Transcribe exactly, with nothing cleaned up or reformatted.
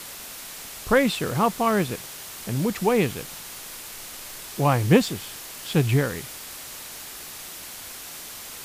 Pray, sir, how far is it, and which way is it? Why, missus, said Jerry,